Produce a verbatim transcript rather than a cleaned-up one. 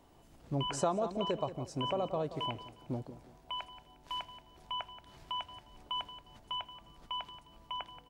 Donc c'est à moi de compter par contre, ce n'est pas l'appareil qui compte. Donc